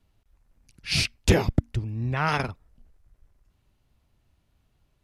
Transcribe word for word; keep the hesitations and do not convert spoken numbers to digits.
Stirb, du Narr!